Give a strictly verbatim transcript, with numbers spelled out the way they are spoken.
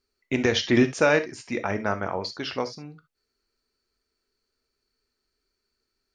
In der Stillzeit ist die Einnahme ausgeschlossen.